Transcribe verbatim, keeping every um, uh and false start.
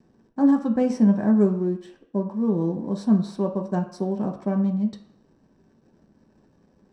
I'll have a basin of arrowroot or gruel or some slop of that sort after a minute.